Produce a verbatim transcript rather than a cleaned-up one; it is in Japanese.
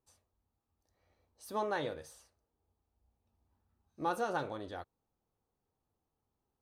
質問内容です。松永さん、こんにちは。